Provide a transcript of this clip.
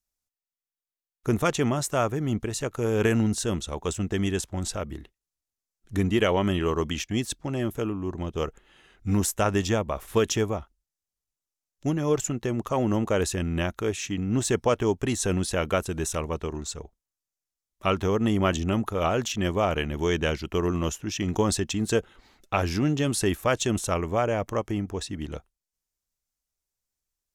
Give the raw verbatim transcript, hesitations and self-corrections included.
Când facem asta, avem impresia că renunțăm sau că suntem iresponsabili. Gândirea oamenilor obișnuiți spune în felul următor: nu sta degeaba, fă ceva. Uneori suntem ca un om care se înneacă și nu se poate opri să nu se agațe de salvatorul său. Alteori ne imaginăm că altcineva are nevoie de ajutorul nostru și, în consecință, ajungem să-i facem salvarea aproape imposibilă.